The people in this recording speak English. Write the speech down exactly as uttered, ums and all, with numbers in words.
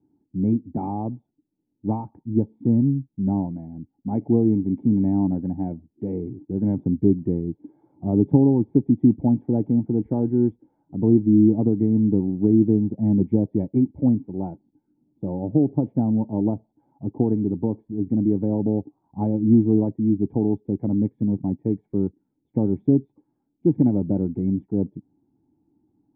Nate Dobbs, Rock Ya-Sin. No, man. Mike Williams and Keenan Allen are going to have days. They're going to have some big days. Uh, the total is fifty-two points for that game for the Chargers. I believe the other game, the Ravens and the Jets, yeah, eight points less. So a whole touchdown uh, less, according to the books, is going to be available. I usually like to use the totals to kind of mix in with my takes for starter sits. Just going to have a better game script.